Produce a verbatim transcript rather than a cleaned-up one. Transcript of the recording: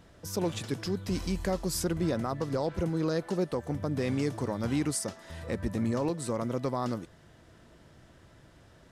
Ostalog ćete čuti i kako Srbija nabavlja opremu i lekove tokom pandemije koronavirusa. Epidemiolog Zoran Radovanović.